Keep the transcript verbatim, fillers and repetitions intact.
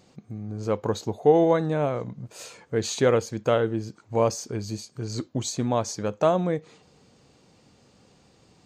за прослуховування. Ще раз вітаю вас з усіма святами.